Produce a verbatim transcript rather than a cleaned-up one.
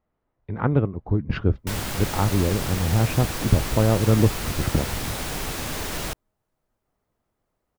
In anderen okkulten Schriften wird Ariel eine Herrschaft über Feuer oder Luft zugesprochen.